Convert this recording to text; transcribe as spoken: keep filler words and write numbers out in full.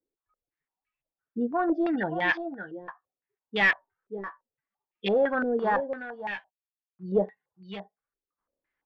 日本人のや、や、や、英語のや、や、や。